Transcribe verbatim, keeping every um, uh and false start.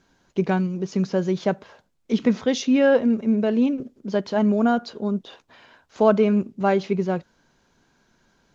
gegangen, beziehungsweise ich habe, ich bin frisch hier in, in Berlin seit einem Monat und vor dem war ich, wie gesagt,